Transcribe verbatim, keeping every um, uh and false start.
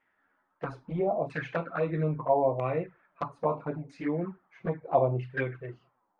Das Bier aus der stadteigenen Brauerei hat zwar Tradition, schmeckt aber nicht wirklich.